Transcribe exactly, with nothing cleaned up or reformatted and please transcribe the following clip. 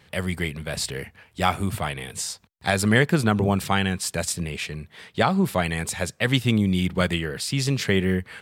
every great investor, Yahoo Finance. As America's number one finance destination, Yahoo Finance has everything you need, whether you're a seasoned trader